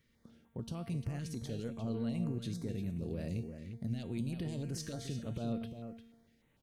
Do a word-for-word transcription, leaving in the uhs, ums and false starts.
We're talking past each other, our language is getting in the way, and that we need to have a discussion about